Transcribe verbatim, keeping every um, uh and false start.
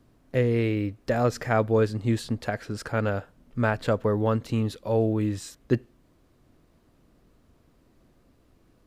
a Dallas Cowboys and Houston Texans kind of matchup where one team's always the